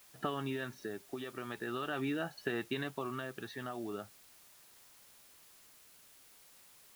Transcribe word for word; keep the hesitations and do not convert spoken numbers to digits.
estadounidense, cuya prometedora vida se detiene por una depresión aguda.